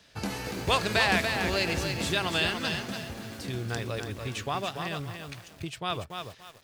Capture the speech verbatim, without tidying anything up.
Welcome back, Welcome back ladies and gentlemen, gentlemen, to Nightlight with Pete Schwaba. I am Pete Schwaba.